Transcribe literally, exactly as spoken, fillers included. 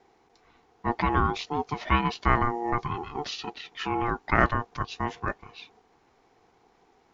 We kunnen ons niet tevreden stellen met een institutioneel kader dat zo zwak is.